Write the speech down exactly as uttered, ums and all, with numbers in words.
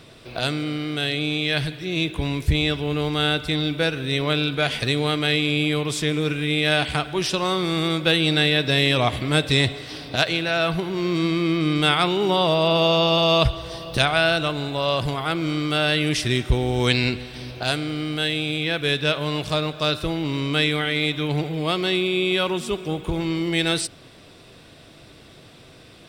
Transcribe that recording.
أَمَّنْ يَهْدِيكُمْ فِي ظُلُمَاتِ الْبَرِّ وَالْبَحْرِ وَمَنْ يُرْسِلُ الرِّيَاحَ بُشْرًا بَيْنَ يَدَيْ رَحْمَتِهِ أَإِلَٰهٌ مَّعَ اللَّهِ تَعَالَى اللَّهُ عَمَّا يُشْرِكُونَ أَمَّنْ يَبْدَأُ الْخَلْقَ ثُمَّ يُعِيدُهُ وَمَنْ يَرْزُقُكُم مِّنَ السَّمَاءِ